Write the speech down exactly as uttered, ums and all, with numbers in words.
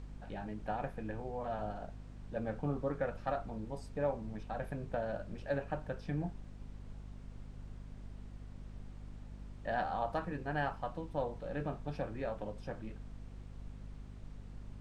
يعني انت عارف اللي هو لما يكون البرجر اتحرق من النص كده ومش عارف انت مش قادر حتى تشمه. اعتقد ان انا حطيتها تقريبا اتناشر دقيقة او تلتاشر دقيقة.